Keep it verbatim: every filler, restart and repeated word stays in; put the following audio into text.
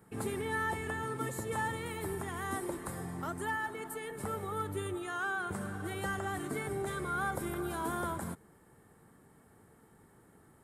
İçini ayrılmış yerinden, adaletin bu mu dünya? Ne yar verdin ne mal dünya?